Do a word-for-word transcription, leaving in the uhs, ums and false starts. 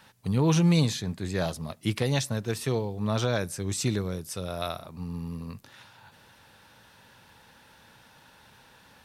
у него уже меньше энтузиазма. И, конечно, это все умножается, усиливается